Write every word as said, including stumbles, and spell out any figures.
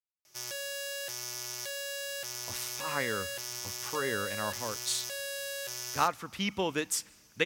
a fire of prayer in our hearts. God, for people that they